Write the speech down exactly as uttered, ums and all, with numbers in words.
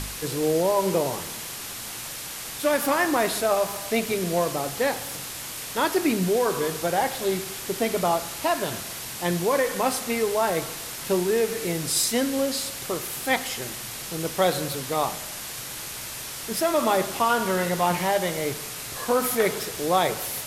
is long gone. So I find myself thinking more about death. Not to be morbid, but actually to think about heaven and what it must be like to live in sinless perfection in the presence of God. And some of my pondering about having a perfect life